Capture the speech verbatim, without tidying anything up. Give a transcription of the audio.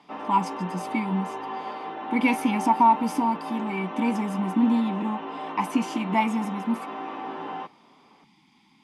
clássicos dos filmes. Porque, assim, eu sou aquela pessoa que lê três vezes o mesmo livro, assiste dez vezes o mesmo filme.